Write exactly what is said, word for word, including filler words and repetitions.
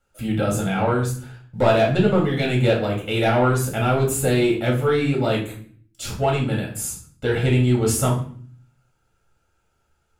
few dozen hours. But at minimum, you're going to get like eight hours. And I would say every like twenty minutes, they're hitting you with some...